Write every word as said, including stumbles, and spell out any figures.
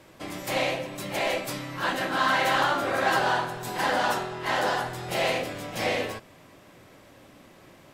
Hey, hey, under my umbrella, Ella, Ella, hey, hey.